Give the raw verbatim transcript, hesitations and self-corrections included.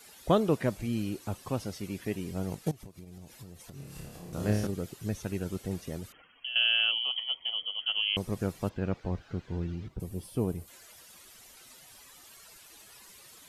Quando capii a cosa si riferivano, un pochino, onestamente, non è mai salita tutta insieme, proprio al fatto del rapporto con i professori.